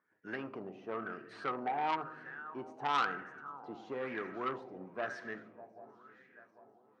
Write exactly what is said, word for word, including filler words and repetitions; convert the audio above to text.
Link in the show notes. So now it's time to share your worst investment